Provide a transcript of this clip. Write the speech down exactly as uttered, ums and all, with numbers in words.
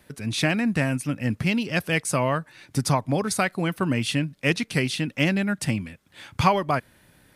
and Shannon Danslin and Penny F X R to talk motorcycle information, education, and entertainment. Powered by